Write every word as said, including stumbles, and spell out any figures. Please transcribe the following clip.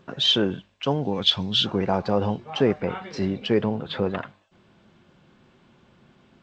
是中国城市轨道交通最北及最东的车站。